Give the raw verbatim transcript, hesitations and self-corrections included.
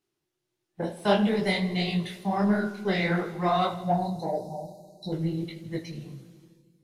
The Thunder then named former player Rob Wangel to lead the team.